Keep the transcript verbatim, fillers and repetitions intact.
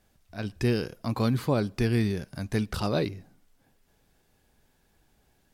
altérer, encore une fois, altérer un tel travail,